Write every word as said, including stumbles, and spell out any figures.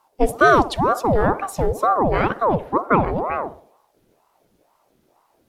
Está hecho en una ocasión singular en el fútbol alemán.